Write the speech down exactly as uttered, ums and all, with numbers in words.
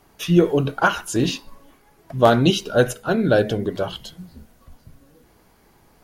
Vierundachtzig war nicht als Anleitung gedacht.